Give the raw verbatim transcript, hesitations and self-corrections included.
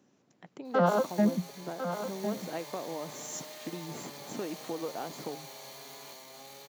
I think that's common, but the worst I got was fleas, so it followed us home.